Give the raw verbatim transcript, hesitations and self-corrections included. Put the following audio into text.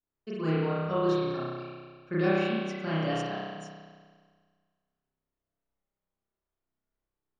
label and publishing company. Productions clandestines.